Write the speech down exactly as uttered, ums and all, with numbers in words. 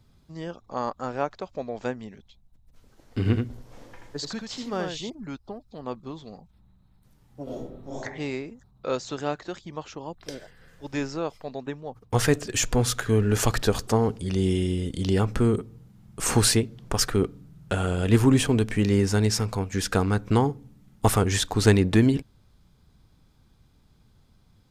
tenir un, un réacteur pendant vingt minutes. Mhm. Est-ce que tu imagines le temps qu'on a besoin pour, pour créer euh, ce réacteur qui marchera pour, pour des heures, pendant des mois? En fait, je pense que le facteur temps, il est, il est un peu faussé parce que euh, l'évolution depuis les années cinquante jusqu'à maintenant, enfin jusqu'aux années deux mille,